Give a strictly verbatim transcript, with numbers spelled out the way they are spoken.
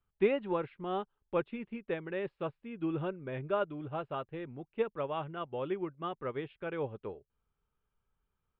તે જ વર્ષમાં પછીથી તેમણે સસ્તી દુલ્હન મહેંગા દુલ્હા સાથે મુખ્ય પ્રવાહના બોલિવૂડમાં પ્રવેશ કર્યો હતો.